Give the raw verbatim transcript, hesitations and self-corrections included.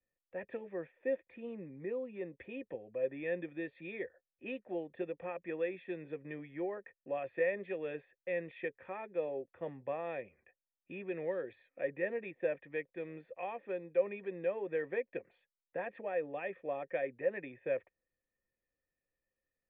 That's over fifteen million people by the end of this year, equal to the populations of New York, Los Angeles, and Chicago combined. Even worse, identity theft victims often don't even know they're victims. That's why LifeLock Identity Theft